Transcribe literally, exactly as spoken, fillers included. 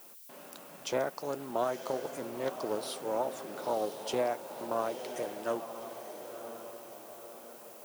Jacqueline, Michael, and Nicholas were often called Jack, Mike, and Nope.